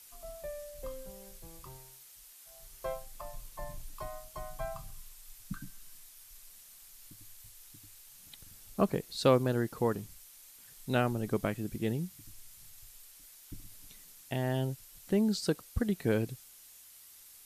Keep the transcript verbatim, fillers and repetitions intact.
Okay, so I made a recording. Now I'm going to go back to the beginning. And things look pretty good